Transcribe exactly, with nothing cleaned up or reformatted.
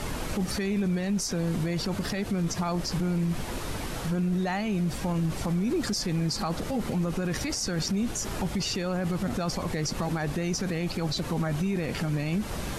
voor vele mensen, weet je, op een gegeven moment houdt hun, hun lijn van familiegeschiedenis houdt op. Omdat de registers niet officieel hebben verteld van oké, okay, ze komen uit deze regio of ze komen uit die regio. Nee,